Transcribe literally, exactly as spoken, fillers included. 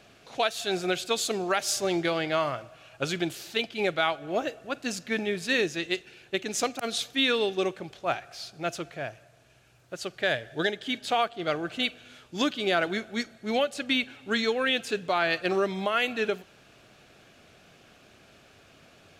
questions and there's still some wrestling going on as we've been thinking about what, what this good news is. It, it, it can sometimes feel a little complex, and that's okay. That's okay. We're going to keep talking about it. We're going to keep looking at it. We, we, we want to be reoriented by it and reminded of